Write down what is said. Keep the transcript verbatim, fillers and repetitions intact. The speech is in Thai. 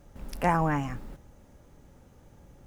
แกเอาไงอะ